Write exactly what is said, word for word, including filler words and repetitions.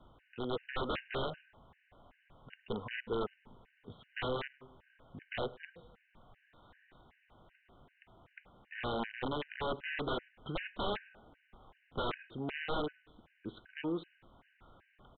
to the product, can hold the display devices. And when you go to the printer, the small screws